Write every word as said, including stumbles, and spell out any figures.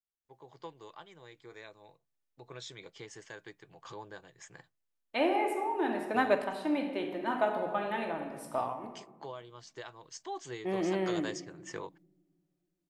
僕ほとんど兄の影響で、あの、僕の趣味が形成されると言っても過言ではないですね。えー、そうなんですか。なんか多趣味って言って、なんかあと他に何があるんですか？結構ありまして、あの、スポーツで言ううんとサッカーが大好きなんでうん。すよ。